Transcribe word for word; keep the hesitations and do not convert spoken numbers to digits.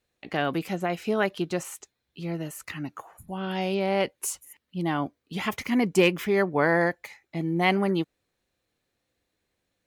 go, because I feel like you just, you're this kind of quiet, you know, you have to kind of dig for your work. And then when you